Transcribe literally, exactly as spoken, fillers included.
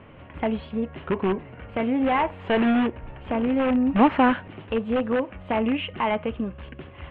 Salut Philippe. Coucou. Salut Elias. Salut. Salut Léonie. Bonsoir. Et Diego, salut à la technique.